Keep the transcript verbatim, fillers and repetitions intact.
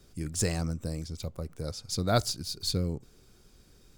you examine things and stuff like this. So that's so